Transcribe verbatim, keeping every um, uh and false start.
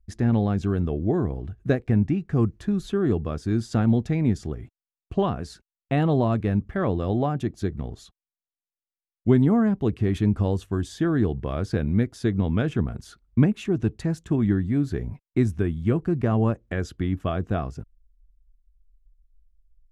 analyzer in the world that can decode two serial buses simultaneously, plus analog and parallel logic signals. When your application calls for serial bus and mixed signal measurements, make sure the test tool you're using is the Yokogawa S B five thousand.